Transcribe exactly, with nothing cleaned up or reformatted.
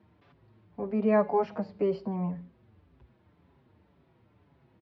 убери окошко с песнями